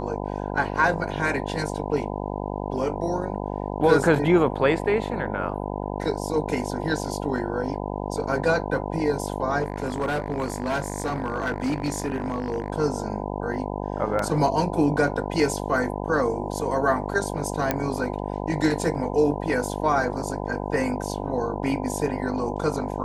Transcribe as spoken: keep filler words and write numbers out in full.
Like, I haven't had a chance to play Bloodborne. Well, because do you have a PlayStation or no? Cause, okay, so here's the story, right? So I got the P S five because what happened was last summer I babysitted my little cousin, right? Okay. So my uncle got the P S five Pro. So around Christmas time, it was like, you're gonna take my old P S five. It was like a thanks for babysitting your little cousin for